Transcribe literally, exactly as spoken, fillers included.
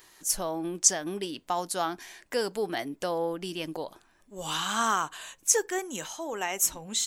从整理包装各个部门都历练过。哇，这跟你后来从事